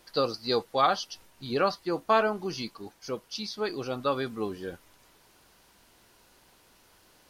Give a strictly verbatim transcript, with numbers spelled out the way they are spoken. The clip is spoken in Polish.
Doktor zdjął płaszcz i rozpiął parę guzików przy obcisłej urzędowej bluzie.